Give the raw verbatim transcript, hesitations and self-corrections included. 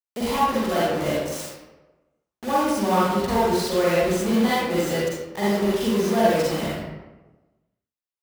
It happened like this. Once more he told the story of his midnight visit and of the king's letter to him.